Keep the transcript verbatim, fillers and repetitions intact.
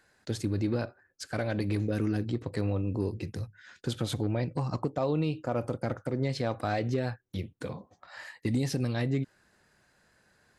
Terus tiba-tiba sekarang ada game baru lagi Pokemon Go gitu. Terus pas aku main, oh aku tahu nih karakter-karakternya siapa aja gitu. Jadinya seneng aja.